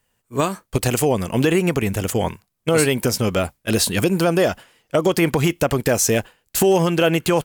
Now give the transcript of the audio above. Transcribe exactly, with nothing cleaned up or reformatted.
Va? På telefonen. Om det ringer på din telefon. Nu har det ringt en snubbe. Eller jag vet inte vem det är. Jag har gått in på hitta punkt se. tvåhundranittioåtta